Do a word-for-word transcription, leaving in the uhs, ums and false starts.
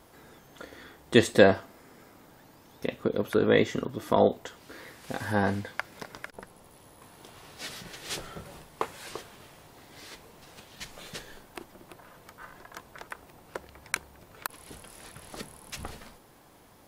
just to get a quick observation of the fault at hand.